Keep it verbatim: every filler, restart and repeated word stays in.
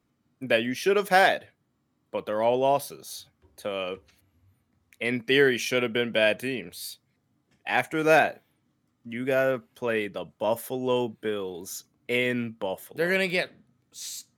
that you should have had, but they're all losses to, in theory, should have been bad teams. After that, you got to play the Buffalo Bills in Buffalo. They're going to get